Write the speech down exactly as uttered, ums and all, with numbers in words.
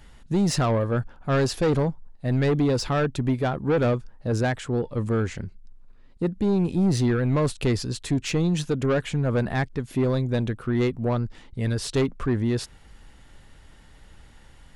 These, however, are as fatal and may be as hard to be got rid of as actual aversion. It being easier in most cases to change the direction of an active feeling than to create one in a state previous